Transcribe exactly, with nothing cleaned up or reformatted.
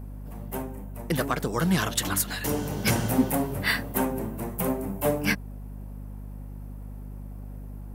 இந்த படத்தை உடனே ஆரம்பிச்சிடலாம் சொன்னாரு.